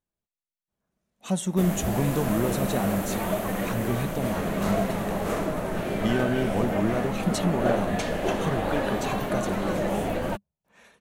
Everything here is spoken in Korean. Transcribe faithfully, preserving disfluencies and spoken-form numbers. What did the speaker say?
화숙은 조금도 물러서지 않은 채 방금 했던 말을 반복했다. 미연이 뭘 몰라도 한참 오래 나오며 혀를 끌고 자기까지 했다.